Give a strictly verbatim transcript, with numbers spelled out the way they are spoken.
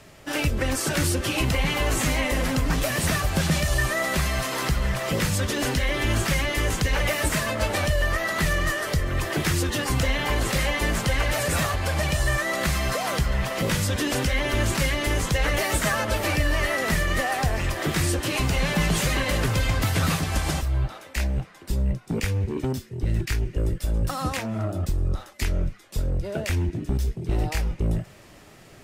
So keep dancing. Can't stop the feeling. So just dance, dance, dance. Can't stop the feeling. So just dance, dance, dance. Can't stop the feeling. So just dance, dance, dance. Can't stop the feeling. Yeah. So keep dancing. Oh. Yeah. Yeah.